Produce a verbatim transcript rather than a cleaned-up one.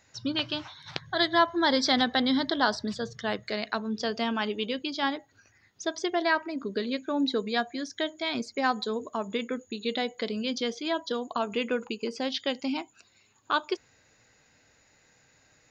इसमें देखें। और अगर आप हमारे चैनल पर न्यू हैं तो लास्ट में सब्सक्राइब करें। अब हम चलते हैं हमारी वीडियो की जानिब। सबसे पहले आपने गूगल या क्रोम जो भी आप यूज़ करते हैं इस पर आप जॉब अपडेट डॉट पी के टाइप करेंगे। जैसे ही आप जॉब अपडेट डॉट पी के सर्च करते हैं आपके